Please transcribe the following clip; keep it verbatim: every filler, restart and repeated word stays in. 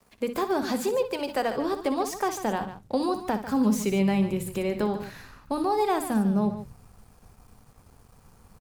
で多分初めて見たらうわってもしかしたら思ったかもしれないんですけれど、小野寺さんの